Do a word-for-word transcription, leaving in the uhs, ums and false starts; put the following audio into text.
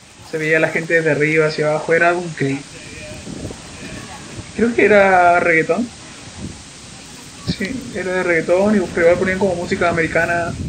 Se veía a la gente desde arriba hacia abajo, era un clip. Creo que era reggaetón. Sí, era de reggaetón y igual ponían como música americana